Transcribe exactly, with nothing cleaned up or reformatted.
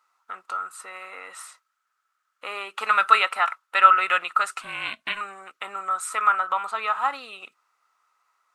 Entonces, eh, que no me podía quedar. Pero lo irónico es que en, en unas semanas vamos a viajar y